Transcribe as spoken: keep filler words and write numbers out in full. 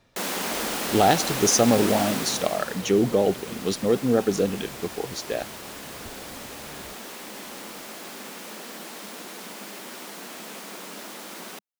Last of the Summer Wine star Joe Galdwin was Northern representative before his death.